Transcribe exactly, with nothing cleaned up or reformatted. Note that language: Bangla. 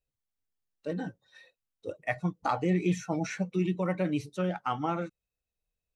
তাই না? তো এখন তাদের এই সমস্যা তৈরি করাটা নিশ্চয়ই আমার